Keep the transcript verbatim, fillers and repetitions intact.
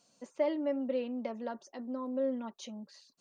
The cell membrane develops abnormal notchings.